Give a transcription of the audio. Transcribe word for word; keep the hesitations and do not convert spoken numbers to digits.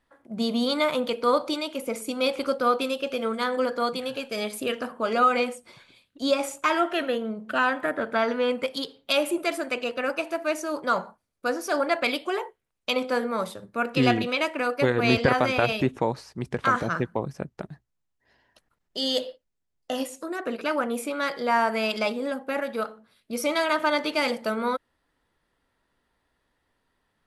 divina en que todo tiene que ser simétrico, todo tiene que tener un ángulo, todo tiene que tener ciertos colores. Y es algo que me encanta totalmente. Y es interesante que creo que esta fue su, no, fue su segunda película en stop motion, porque la Sí, primera creo que pues fue míster la Fantastic de, Fox, míster Fantastic ajá. Fox, exactamente. Y es una película buenísima, la de La isla de los perros. Yo, yo soy una gran fanática del stop motion.